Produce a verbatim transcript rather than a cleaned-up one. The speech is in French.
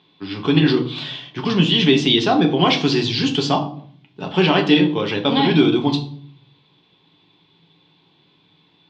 Je connais le jeu. Du coup, je me suis dit, je vais essayer ça, mais pour moi, je faisais juste ça. Après, j'arrêtais, quoi. J'avais pas prévu ouais. de, de continuer.